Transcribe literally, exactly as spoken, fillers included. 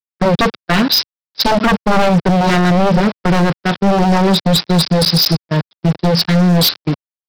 En tot cas, sempre podrem canviar la mida per adaptar-la millor a les nostres necessitats mitjançant un script.